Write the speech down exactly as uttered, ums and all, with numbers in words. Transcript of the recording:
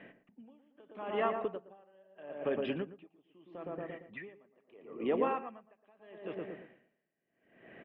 موږ د تاریاکو د په جنوب کې خصوصا دوه منطقې لرو. یوه هغه منطقه ده چې